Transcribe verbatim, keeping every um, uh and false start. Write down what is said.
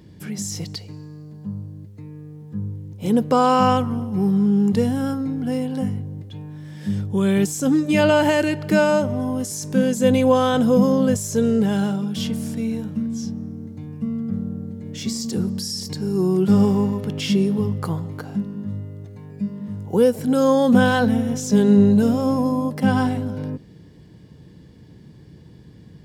every city. In a barroom dimly lit, where some yellow-headed girl whispers anyone who'll listen how she feels. She stoops too low, but she will conquer, with no malice and no guile.